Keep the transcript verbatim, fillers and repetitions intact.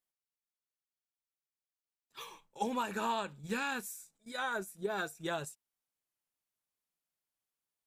Oh my god, yes! Yes, yes, yes.